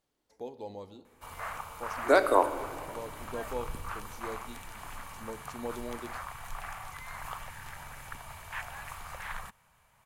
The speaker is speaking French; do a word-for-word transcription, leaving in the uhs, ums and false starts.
sport dans ma vie. Parce que, D'accord. bah, tout d'abord, comme tu as dit, tu m'as tu m'as demandé